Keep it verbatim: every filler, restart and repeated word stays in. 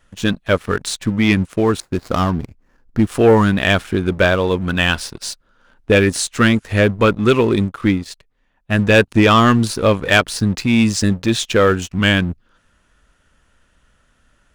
urgent efforts to reinforce this army before and after the Battle of Manassas, that its strength had but little increased, and that the arms of absentees and discharged men